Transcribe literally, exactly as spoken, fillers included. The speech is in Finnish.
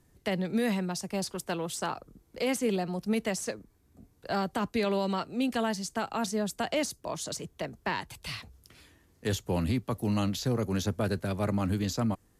myöhemmässä keskustelussa esille, mutta mites Tapio Luoma, minkälaisista asioista Espoossa sitten päätetään? Espoon hiippakunnan seurakunnissa päätetään varmaan hyvin sama